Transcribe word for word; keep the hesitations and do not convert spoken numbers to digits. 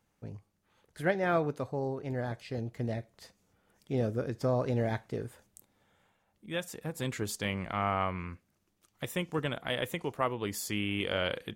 Because right now with the whole interaction connect, you know, the, it's all interactive. That's that's interesting. Um, I think we're gonna. I, I think we'll probably see uh,